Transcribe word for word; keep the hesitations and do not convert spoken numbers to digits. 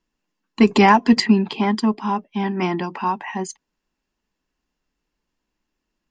The gap between cantopop and mandopop has